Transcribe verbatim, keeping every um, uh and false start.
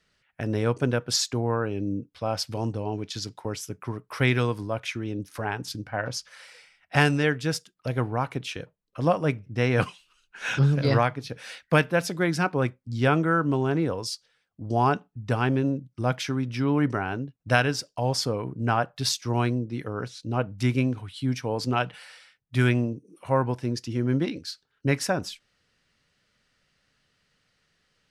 and they opened up a store in Place Vendôme, which is, of course, the cr- cradle of luxury in France, in Paris. And they're just like a rocket ship, a lot like Deo, mm-hmm, a yeah. rocket ship. But that's a great example. Like younger millennials want diamond luxury jewelry brand that is also not destroying the earth, not digging huge holes, not doing horrible things to human beings. Makes sense.